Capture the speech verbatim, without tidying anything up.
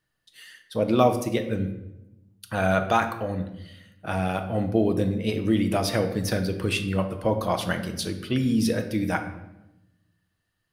So I'd love to get them uh, back on uh, on board, and it really does help in terms of pushing you up the podcast ranking. So please uh, do that.